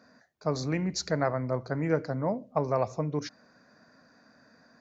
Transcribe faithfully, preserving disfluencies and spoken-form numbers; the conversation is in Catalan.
Que els límits que anaven del camí de Canó al de la Font d'Orxata.